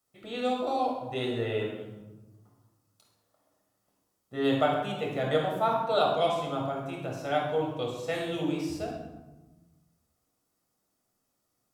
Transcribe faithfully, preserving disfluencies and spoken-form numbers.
Riepilogo delle, delle partite che abbiamo fatto. La prossima partita sarà contro Saint Louis